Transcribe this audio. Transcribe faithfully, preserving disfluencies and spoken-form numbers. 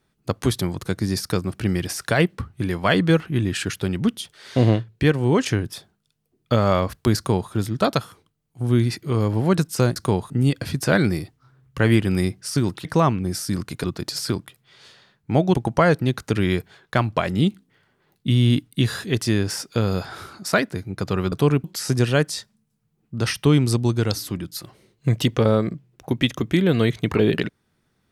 допустим, вот как здесь сказано в примере Skype или Viber или еще что-нибудь, угу. в первую очередь э, в поисковых результатах вы, э, выводятся поисковых неофициальные проверенные ссылки, рекламные ссылки, вот эти ссылки. Могут покупать некоторые компании, и их эти э, сайты, которые ведут, которые будут содержать, да что им заблагорассудится. Типа купить купили, но их не проверили.